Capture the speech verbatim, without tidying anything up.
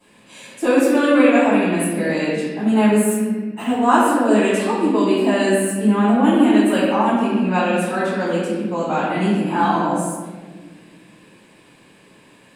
So I was really worried about having a miscarriage. I mean, I was at a loss for whether to tell people because, you know, on the one hand, it's like all I'm thinking about it is hard to relate to people about anything else.